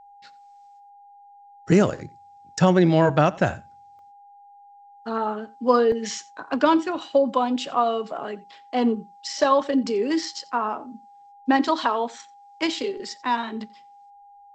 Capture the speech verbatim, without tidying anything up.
Really? Tell me more about that. Uh, was I've gone through a whole bunch of uh, and self-induced um, mental health issues, and